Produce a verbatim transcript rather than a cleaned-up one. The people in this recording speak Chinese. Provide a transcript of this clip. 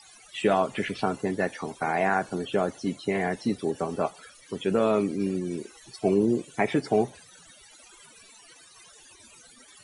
需要就是上天在惩罚呀，可能需要祭天呀、祭祖等等。我觉得，嗯，从还是从